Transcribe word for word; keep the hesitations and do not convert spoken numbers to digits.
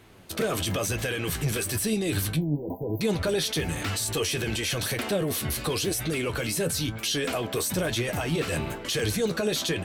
Sprawdź bazę terenów inwestycyjnych w gminie Kaleszczyny. sto siedemdziesiąt hektarów w korzystnej lokalizacji przy autostradzie A jeden. Czerwionka Leszczyny.